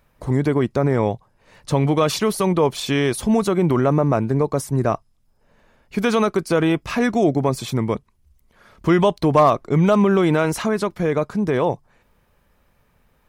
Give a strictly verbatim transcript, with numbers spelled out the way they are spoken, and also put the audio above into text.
공유되고 있다네요. 정부가 실효성도 없이 소모적인 논란만 만든 것 같습니다. 휴대전화 끝자리 팔구오구 번 쓰시는 분. 불법 도박, 음란물로 인한 사회적 폐해가 큰데요.